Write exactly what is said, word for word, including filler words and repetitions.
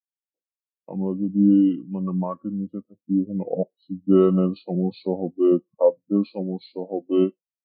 আমরা যদি মানে মাটির নিচে থাকি এখানে অক্সিজেনের সমস্যা হবে, খাদ্যের সমস্যা হবে,